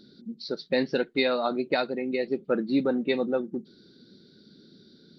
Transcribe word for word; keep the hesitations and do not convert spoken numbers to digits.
suspense रख के आगे क्या करेंगे, ऐसे फर्जी बन के मतलब कुछ